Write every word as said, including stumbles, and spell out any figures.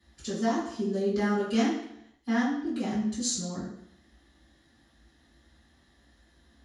After that he lay down again and began to snore.